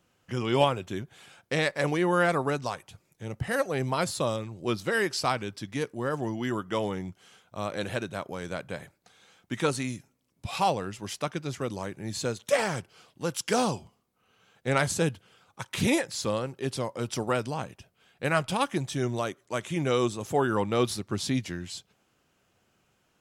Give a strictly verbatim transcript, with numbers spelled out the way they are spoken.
because we wanted to. And, and we were at a red light. And apparently my son was very excited to get wherever we were going uh, and headed that way that day. Because he hollers, we're stuck at this red light, and he says, Dad, let's go. And I said, I can't, son. It's a it's a red light. And I'm talking to him like like he knows, a four-year-old knows the procedures.